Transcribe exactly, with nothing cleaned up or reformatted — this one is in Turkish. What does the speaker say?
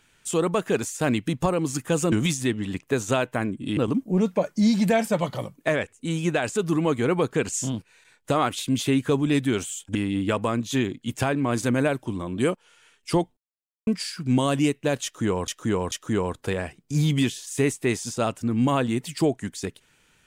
Sonra bakarız. Hani bir paramızı kazanıyor. Vizle birlikte zaten alalım. Unutma, iyi giderse bakalım. Evet, iyi giderse duruma göre bakarız. Hı. Tamam, şimdi şeyi kabul ediyoruz. Bir yabancı, ithal malzemeler kullanılıyor. Çok maliyetler çıkıyor, çıkıyor, çıkıyor ortaya. İyi bir ses tesisatının maliyeti çok yüksek.